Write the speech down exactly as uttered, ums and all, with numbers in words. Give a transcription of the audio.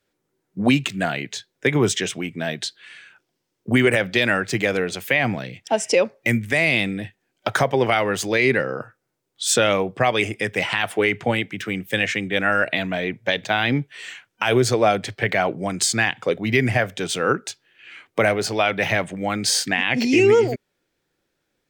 weeknight, I think it was just weeknights, we would have dinner together as a family. Us too. And then a couple of hours later, so probably at the halfway point between finishing dinner and my bedtime, I was allowed to pick out one snack. Like, we didn't have dessert, but I was allowed to have one snack. You,